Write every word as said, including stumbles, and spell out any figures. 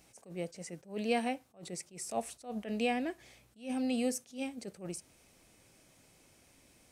इसको भी अच्छे से धो लिया है और जो इसकी सॉफ्ट सॉफ्ट डंडियाँ है ना, ये हमने यूज़ की हैं जो थोड़ी सी